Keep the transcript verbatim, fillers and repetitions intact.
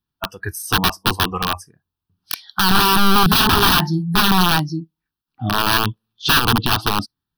na to, keď som vás pozval do relácie. Áno, veľmi radi, veľmi radi. Čo robíte na Slovensku?